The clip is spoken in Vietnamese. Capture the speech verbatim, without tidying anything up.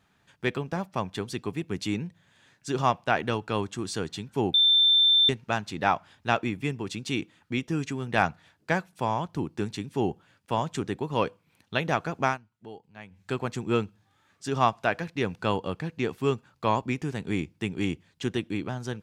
về công tác phòng chống dịch covid mười chín. Dự họp tại đầu cầu trụ sở Chính phủ, Ban chỉ đạo là Ủy viên Bộ Chính trị, Bí thư Trung ương Đảng, các Phó Thủ tướng Chính phủ, Phó Chủ tịch Quốc hội, lãnh đạo các ban, bộ, ngành, cơ quan trung ương. Dự họp tại các điểm cầu ở các địa phương có Bí thư Thành ủy, Tỉnh ủy, Chủ tịch Ủy ban nhân dân